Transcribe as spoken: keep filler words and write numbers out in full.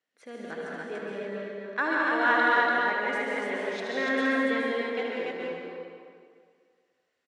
C dvacet pět. Ahoj koláče, tak dnes je čtrnáct den ke týdnu.